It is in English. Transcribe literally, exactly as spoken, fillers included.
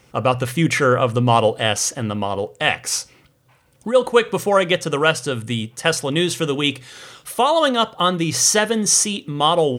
about the future of the Model S and the Model X. Real quick before I get to the rest of the Tesla news for the week, following up on the seven-seat Model